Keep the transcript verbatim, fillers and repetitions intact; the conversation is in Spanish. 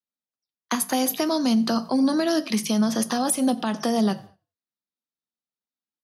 Hasta este momento, un número de cristianos estaba siendo parte de la